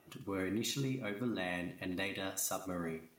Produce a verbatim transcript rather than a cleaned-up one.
were initially overland and later submarine.